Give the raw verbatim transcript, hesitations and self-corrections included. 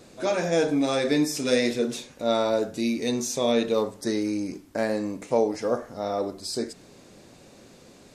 Gone ahead and I've insulated uh, the inside of the enclosure uh, with the six